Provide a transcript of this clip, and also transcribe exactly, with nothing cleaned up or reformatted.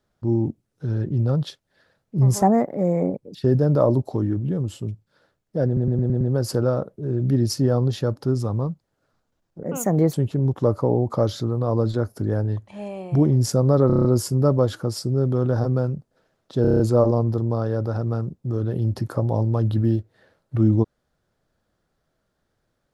Bu e, inanç Hı hı. insanı e, şeyden de alıkoyuyor biliyor musun? Yani mesela e, birisi yanlış yaptığı zaman Hı. sen diyorsun ki mutlaka o karşılığını alacaktır. Yani bu He. insanlar arasında başkasını böyle hemen cezalandırma ya da hemen böyle intikam alma gibi duygu